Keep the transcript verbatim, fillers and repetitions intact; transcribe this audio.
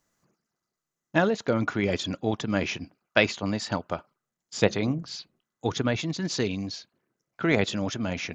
Now let's go and create an automation based on this helper. Settings, Automations and Scenes, create an automation.